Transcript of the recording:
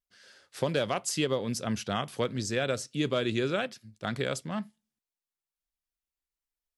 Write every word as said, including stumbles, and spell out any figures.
von der Watz hier bei uns am Start. Freut mich sehr, dass ihr beide hier seid. Danke erstmal.